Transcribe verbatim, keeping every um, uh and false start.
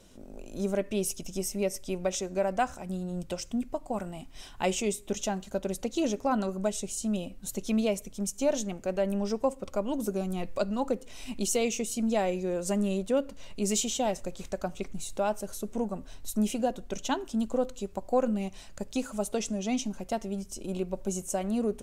европейские, такие светские в больших городах, они не, не то что непокорные, а еще есть турчанки, которые из таких же клановых больших семей, с таким я, с таким стержнем, когда они мужиков под каблук загоняют, под ноготь, и вся еще семья ее за ней идет и защищает в каких-то конфликтных ситуациях с супругом. То есть нифига тут турчанки не кроткие, покорные, каких восточных женщин хотят видеть или позиционируют